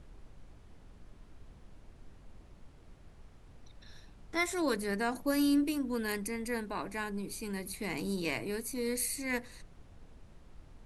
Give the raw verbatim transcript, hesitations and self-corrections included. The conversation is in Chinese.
但是我觉得婚姻并不能真正保障女性的权益耶，尤其是